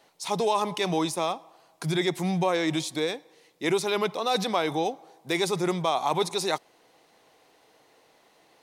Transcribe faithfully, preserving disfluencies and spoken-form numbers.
사도와 함께 모이사 그들에게 분부하여 이르시되 예루살렘을 떠나지 말고 내게서 들은 바 아버지께서 약